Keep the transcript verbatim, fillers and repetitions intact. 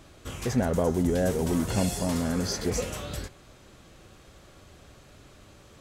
It's not about where you at or where you come from, man. It's just